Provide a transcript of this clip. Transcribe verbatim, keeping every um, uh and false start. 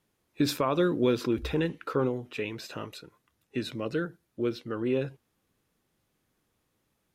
His father was Lieutenant Colonel James Thompson; his mother was Maria.